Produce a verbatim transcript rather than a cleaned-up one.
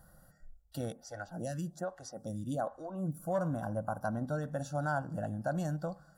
que se nos había dicho que se pediría un informe al departamento de personal del ayuntamiento